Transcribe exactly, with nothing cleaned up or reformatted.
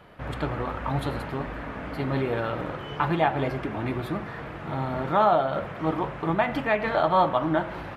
पुस्तकहरू आउँछ जस्तो चाहिँ मैले आफैले आफैलाई चाहिँ त्यो भनेको छु। र रो रोमान्टिक राइटर अब भनौँ न